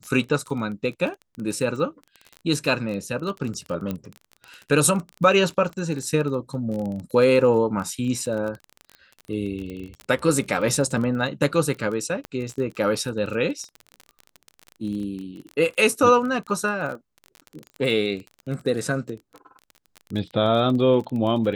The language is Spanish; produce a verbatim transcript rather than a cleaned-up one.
fritas con manteca de cerdo y es carne de cerdo principalmente. Pero son varias partes del cerdo como cuero, maciza, eh, tacos de cabezas también hay, tacos de cabeza que es de cabeza de res y eh, es toda una cosa eh, interesante. Me está dando como hambre.